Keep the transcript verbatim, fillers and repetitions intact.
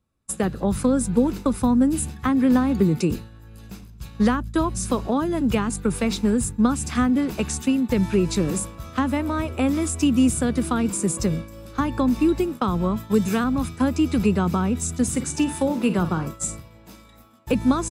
that offers both performance and reliability. Laptops for oil and gas professionals must handle extreme temperatures, have M I L S T D certified system, high computing power with RAM of thirty-two gigabytes to sixty-four gigabytes. It must